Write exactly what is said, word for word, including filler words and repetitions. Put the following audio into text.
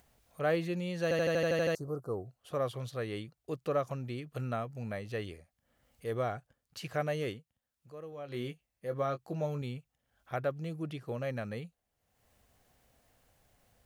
रायजोनि जायगाथिफोरखौ सरासनस्रायै उत्तराखंडी होनना बुंनाय जायो, एबा थिखानायै गढ़वाली एबा कुमाऊनी हादाबनि गुदिखौ नायनानै।